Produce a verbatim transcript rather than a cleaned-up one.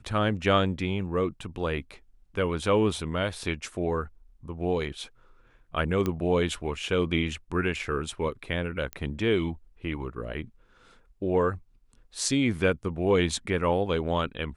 time John Dean wrote to Blake, there was always a message for the boys. I know the boys will show these Britishers what Canada can do, he would write, or see that the boys get all they want and